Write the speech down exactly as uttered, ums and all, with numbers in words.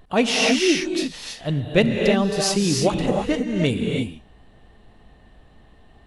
I shrieked and bent down to see what had bitten me.